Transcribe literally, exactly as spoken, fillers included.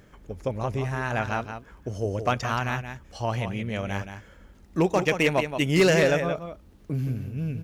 ผมส่งรอบที่ห้าแล้วครับโอ้โหตอนเช้านะพอเห็นอีเมลนะลุกออกจากเตียงแบบอย่างนี้เลยแล้วก็